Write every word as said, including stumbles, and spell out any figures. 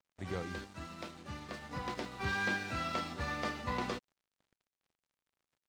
دریایی